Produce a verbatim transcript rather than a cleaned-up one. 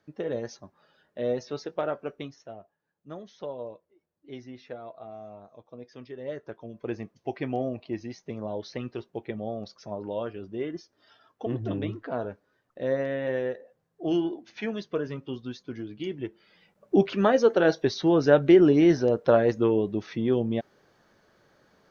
interessam. É, se você parar para pensar, não só existe a, a- a conexão direta, como por exemplo Pokémon, que existem lá os centros Pokémons, que são as lojas deles, como também, Uhum. cara, é, o, filmes, por exemplo, os do Estúdios Ghibli, o que mais atrai as pessoas é a beleza atrás do, do filme,